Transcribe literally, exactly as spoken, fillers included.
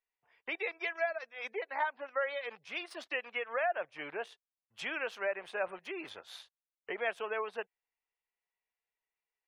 He didn't get rid of, it didn't happen to the very end. And Jesus didn't get rid of Judas. Judas rid himself of Jesus. Amen. So there was a